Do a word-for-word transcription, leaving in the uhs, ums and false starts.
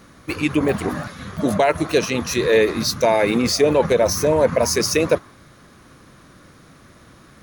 e do metrô. O barco que a gente é, está iniciando a operação é para sessenta